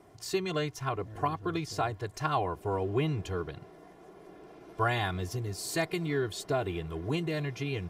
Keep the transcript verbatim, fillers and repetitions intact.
It simulates how to properly site the tower for a wind turbine. Bram is in his second year of study in the wind energy and